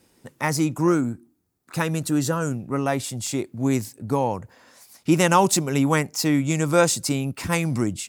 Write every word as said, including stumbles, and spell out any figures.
as he grew, came into his own relationship with God. He then ultimately went to university in Cambridge